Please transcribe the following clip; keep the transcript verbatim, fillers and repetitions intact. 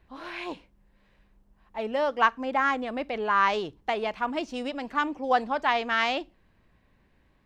โอ้ยไอ้เลิกรักไม่ได้เนี่ยไม่เป็นไรแต่อย่าทำให้ชีวิตมันคล่ำครวญเข้าใจไหม